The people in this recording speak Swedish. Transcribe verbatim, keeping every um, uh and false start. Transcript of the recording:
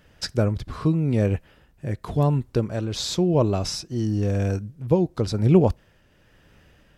där de typ sjunger eh, Quantum eller Solas i eh, vocalsen i låt.